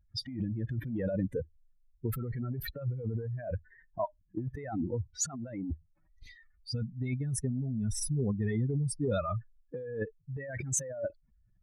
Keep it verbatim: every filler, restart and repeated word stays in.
styrenheten fungerar inte. Och för att kunna lyfta behöver du här, ja, ut igen och samla in. Så det är ganska många små grejer du måste göra. Det jag kan säga